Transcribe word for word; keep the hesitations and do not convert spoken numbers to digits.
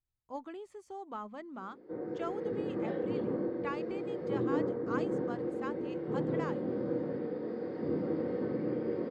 ઓગણીસસો બાવનમાં ચૌદમી એપ્રિલે ટાઇટેનિક જહાજ આઇસબર્ગ સાથે અથડાયું.